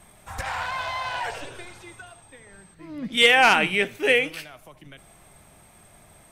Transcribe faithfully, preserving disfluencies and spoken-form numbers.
Yeah, you think?